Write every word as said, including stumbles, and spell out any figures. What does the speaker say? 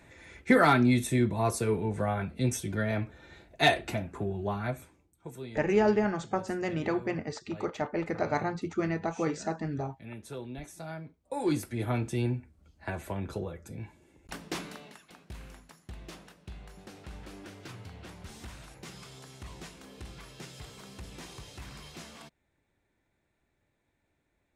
here on YouTube, also over on Instagram at KenPool Live. Herrialdean ospatzen den iraupen eskiko txapelketa garrantzitsuenetakoa izaten da. And until next time, always be hunting, have fun collecting.